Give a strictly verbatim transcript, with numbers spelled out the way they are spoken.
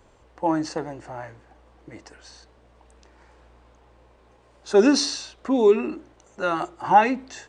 zero point seven five meters. So this pool, the height